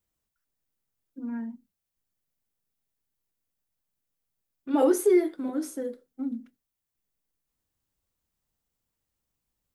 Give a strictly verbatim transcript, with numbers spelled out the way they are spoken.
Ouais. Moi aussi, moi aussi. Mm.